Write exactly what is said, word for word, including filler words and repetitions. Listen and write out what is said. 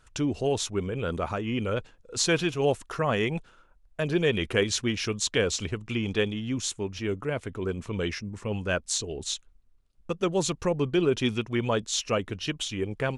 two horsewomen and a hyena, set it off crying, and in any case we should scarcely have gleaned any useful geographical information from that source. But there was a probability that we might strike a gypsy encampment